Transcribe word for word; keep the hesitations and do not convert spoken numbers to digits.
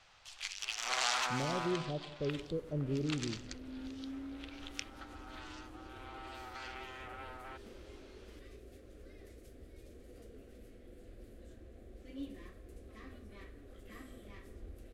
ਮੈਂ ਵੀ ਹੱਥ ਪਈ ਤੇ ਅੰਗੂਰੀ ਵੀ।